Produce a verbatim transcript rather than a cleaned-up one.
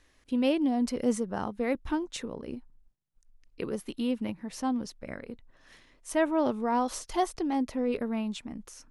he made known to Isabel very punctually. It was the evening her son was buried. Several of Ralph's testamentary arrangements,